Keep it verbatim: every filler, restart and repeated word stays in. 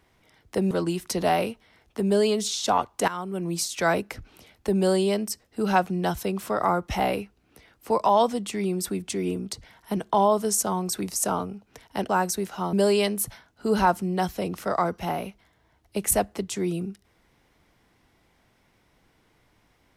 The relief today, the millions shot down when we strike, the millions who have nothing for our pay. For all the dreams we've dreamed, and all the songs we've sung, and flags we've hung, millions who have nothing for our pay, except the dream